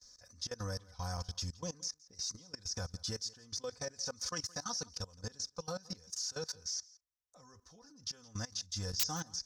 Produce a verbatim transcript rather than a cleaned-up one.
and generated high-altitude winds, this newly discovered jet stream is located some three thousand kilometres below the Earth's surface. A report in the journal Nature Geoscience